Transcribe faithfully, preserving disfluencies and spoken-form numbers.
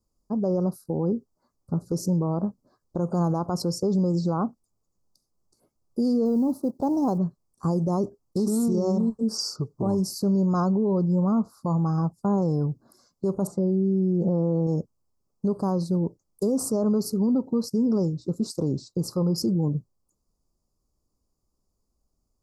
Daí ela foi, ela foi-se embora para o Canadá, passou seis meses lá. E eu não fui para nada. Aí daí, esse era... Isso, pô. Ó, isso me magoou de uma forma, Rafael. Eu passei, é, no caso, esse era o meu segundo curso de inglês. Eu fiz três. Esse foi o meu segundo.